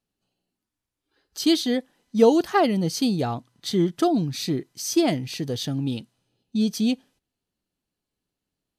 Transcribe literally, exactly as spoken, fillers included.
其实犹太人的信仰只重视现世的生命，以及